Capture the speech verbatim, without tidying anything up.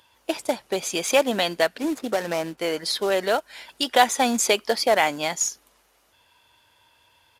Esta especie se alimenta principalmente del suelo y caza insectos y arañas.